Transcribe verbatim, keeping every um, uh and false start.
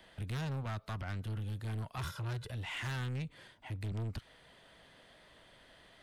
قرقانو. بعد طبعا دوري قرقانو أخرج الحامي حق المنطقة